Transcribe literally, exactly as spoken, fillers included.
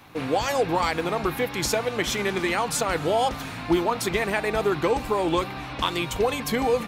Wild ride in the number fifty-seven machine into the outside wall. We once again had another GoPro look on the twenty-two of